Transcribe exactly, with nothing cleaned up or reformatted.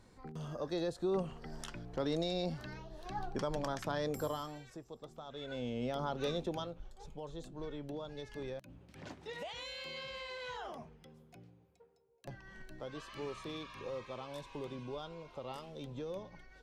Oke guysku, kali ini kita mau ngerasain kerang seafood Lestari nih, yang harganya cuman seporsi sepuluh ribuan guysku ya. Tadi seporsi uh, kerangnya sepuluh ribuan, kerang hijau